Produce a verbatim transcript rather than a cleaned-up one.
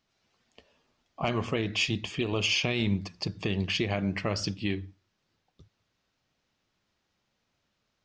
I'm afraid she'd feel ashamed to think she hadn't trusted you.